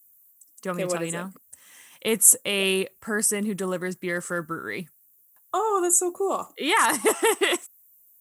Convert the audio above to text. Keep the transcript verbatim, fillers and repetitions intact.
Do you want okay, me to tell you now? It? It's a person who delivers beer for a brewery. Oh, that's so cool. Yeah.